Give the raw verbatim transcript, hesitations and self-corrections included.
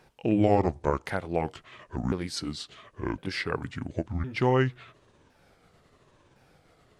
a lot of back catalog uh, releases uh, to share with you. Hope you enjoy.